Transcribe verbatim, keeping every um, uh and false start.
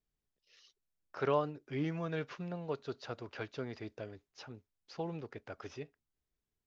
그런 의문을 품는 것조차도 결정이 돼 있다면 참 소름 돋겠다. 그지?